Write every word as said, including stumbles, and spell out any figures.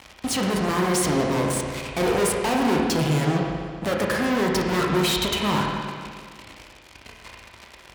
answered with monosyllables, and it was evident to him that the colonel did not wish to talk.